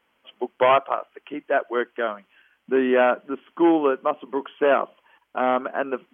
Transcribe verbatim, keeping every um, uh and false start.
Brook Bypass to keep that work going. The uh, the school at Muswellbrook South um, and the